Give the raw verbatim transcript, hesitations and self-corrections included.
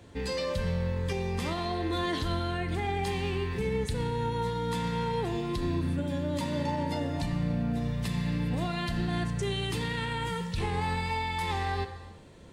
All my heartache is over, for I've left it